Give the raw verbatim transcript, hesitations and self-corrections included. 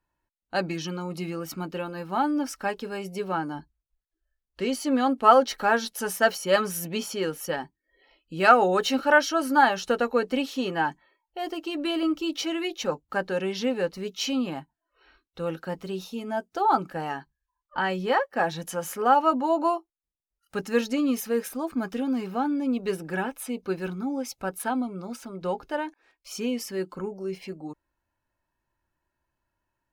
— обиженно удивилась Матрёна Ивановна, вскакивая с дивана. «Ты, Семён Палыч, кажется, совсем взбесился. Я очень хорошо знаю, что такое трихина. Этакий беленький червячок, который живет в ветчине. Только трихина тонкая, а я, кажется, слава богу...» В подтверждении своих слов Матрёна Ивановна не без грации повернулась под самым носом доктора всею своей круглой фигурой.